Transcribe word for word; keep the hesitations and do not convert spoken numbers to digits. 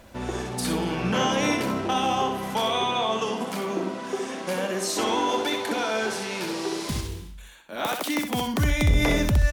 Tonight I'll follow through, and it's all because of you. I keep on breathing.